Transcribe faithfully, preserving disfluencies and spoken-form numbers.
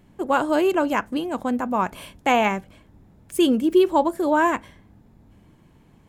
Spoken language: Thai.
รู้สึกว่าเฮ้ยเราอยากวิ่งกับคนตาบอดแต่สิ่งที่พี่พบก็คือว่า